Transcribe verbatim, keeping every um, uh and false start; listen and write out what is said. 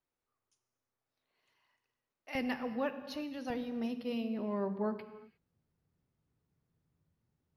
And what changes are you making or work